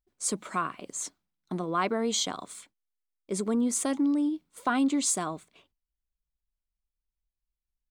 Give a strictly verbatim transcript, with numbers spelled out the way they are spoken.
surprise on the library shelf is when you suddenly find yourself